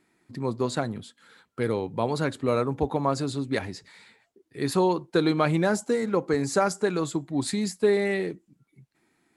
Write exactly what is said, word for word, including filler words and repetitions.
últimos dos años, pero vamos a explorar un poco más esos viajes. ¿Eso te lo imaginaste, lo pensaste, lo supusiste?